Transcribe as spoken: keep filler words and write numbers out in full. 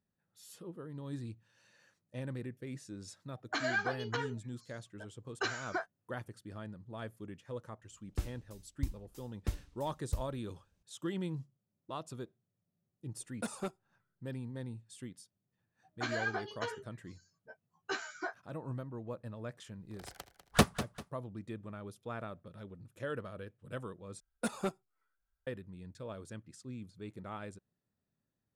So very noisy. Animated faces, not the cool brand memes newscasters are supposed to have. Graphics behind them, live footage, helicopter sweeps, handheld, street-level filming, raucous audio, screaming, lots of it in streets. Many, many streets. Maybe all the way across the country. I don't remember what an election is. I probably did when I was flat out, but I wouldn't have cared about it, whatever it was. It me until I was empty sleeves, vacant eyes.